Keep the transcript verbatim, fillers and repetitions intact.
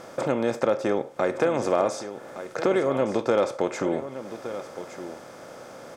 v ňom nestratil aj ten z vás, ktorý o ňom doteraz počul.